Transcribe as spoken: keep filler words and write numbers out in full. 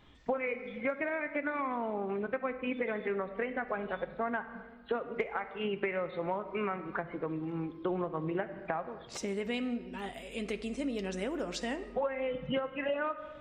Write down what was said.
Pues yo creo que no, no te puedo decir, pero entre unos treinta, cuarenta personas yo, de aquí, pero somos casi do, unos dos mil afectados. Se deben entre quince millones de euros, ¿eh? Pues yo creo